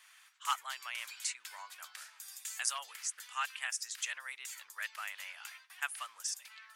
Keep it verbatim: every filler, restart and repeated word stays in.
Hotline Miami two, wrong number. As always, the podcast is generated and read by an A I. Have fun listening.